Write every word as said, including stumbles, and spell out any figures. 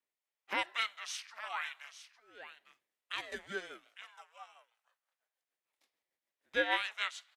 have been destroyed in the womb. In the womb. By this